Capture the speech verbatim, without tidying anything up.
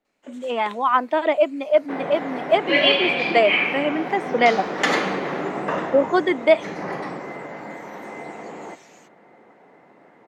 يعني هو عنترة ابن ابن ابن ابن ابن سداد، فاهم انت السلالة. وخد الضحك.